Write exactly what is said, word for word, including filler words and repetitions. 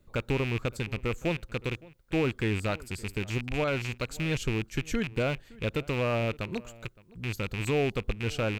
в котором их оценят. Например, фонд, который только из акций состоит. Же бывает же так смешивают чуть-чуть, да, и от этого там, ну, как, не знаю, там золото подмешали,